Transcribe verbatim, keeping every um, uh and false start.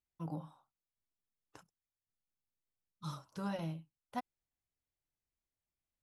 过。哦，对，